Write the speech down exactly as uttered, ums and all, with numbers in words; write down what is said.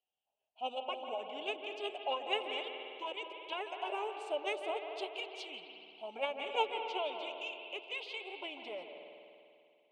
हम अपन modular kitchen order लेल त्वरित टर्न अराउंड समय सँ चकित छी। हमरा नहि लगैत छल जे ई एते शीघ्र बनि जायत।